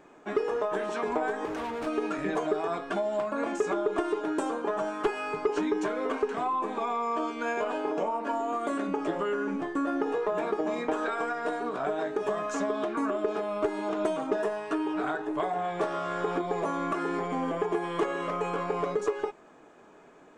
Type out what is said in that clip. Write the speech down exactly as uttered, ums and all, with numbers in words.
There's a man in the morning sun. She took Colin and warm and giver. Let me die like fox on the run, like fox.